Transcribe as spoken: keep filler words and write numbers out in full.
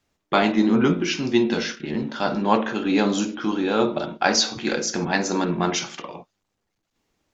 Bei den Olympischen Winterspielen traten Nordkorea und Südkorea beim Eishockey als gemeinsame Mannschaft auf.